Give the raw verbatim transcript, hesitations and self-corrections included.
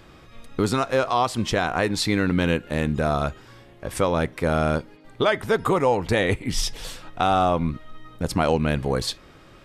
It was an awesome chat. I hadn't seen her in a minute, and uh, I felt like uh, like the good old days. Um, that's my old man voice.